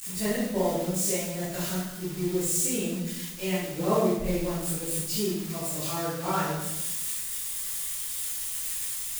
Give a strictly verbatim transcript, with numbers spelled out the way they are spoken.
Lieutenant Baldwin saying that the hunt review was seen and well repaid one for the fatigue of the hard ride.